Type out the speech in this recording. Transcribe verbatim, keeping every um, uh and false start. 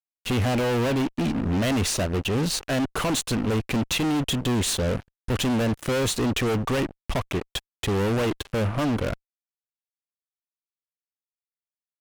He had already eaten many savages, and constantly continued to do so, putting them first into a great pocket to await her hunger.